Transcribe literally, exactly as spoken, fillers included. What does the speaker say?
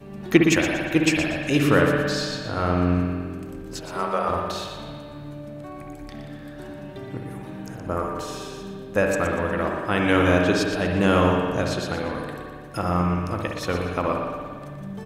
Good chat, good chat. A for efforts. Um, so how about... How about... That's not gonna work at all. I know that just... I know that's just not gonna work. Um, okay, so how about...